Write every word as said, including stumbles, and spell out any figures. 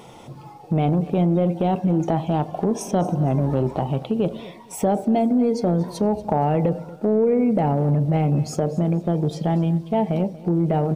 मेनू के अंदर क्या मिलता है आपको, सब मेनू मिलता है, ठीक है। सब मेनू is also called pull down menu. सब मेनू का दूसरा नेम क्या है, पुल डाउन